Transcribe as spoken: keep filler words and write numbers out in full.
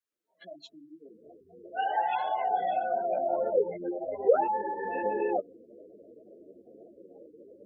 comes from you.